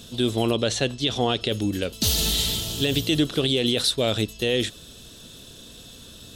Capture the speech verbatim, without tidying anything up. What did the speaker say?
devant l'ambassade d'Iran à Kaboul. L'invité de Pluriel hier soir était